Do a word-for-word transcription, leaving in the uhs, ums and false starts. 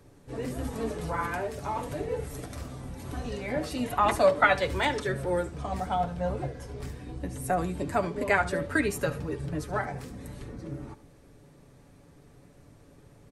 This is Miz Rye's office here. She's also a project manager for the Palmer Hall Development. So you can come and pick out your pretty stuff with Miz Rye.